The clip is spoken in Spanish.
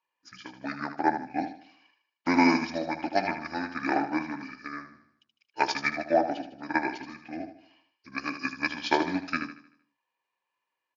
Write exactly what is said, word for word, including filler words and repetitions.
Eso es muy bien para los dos. Pero desde ese momento cuando él dijo que quería volver, yo le dije, así mismo como pasó con mi relación y todo, es necesario que